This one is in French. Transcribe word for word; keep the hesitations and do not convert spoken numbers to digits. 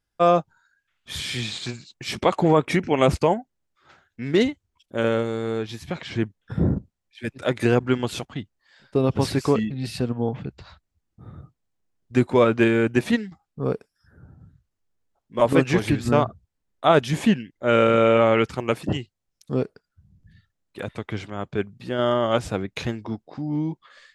Ah, je, je, je suis pas convaincu pour l'instant, mais euh, j'espère que je vais, je vais être agréablement surpris. T'en as Parce que pensé quoi si... initialement en fait? De quoi? Des, des films? Ouais. Bah, en Non, fait, du quand j'ai vu film, ça... hein. Ah, du film. Euh, Le Train de l'Infini. Ouais. Attends que je me rappelle bien. Ah, c'est avec Rengoku.